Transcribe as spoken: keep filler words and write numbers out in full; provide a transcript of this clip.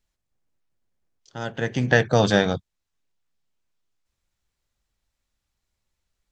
हाँ, trekking type का हो जाएगा।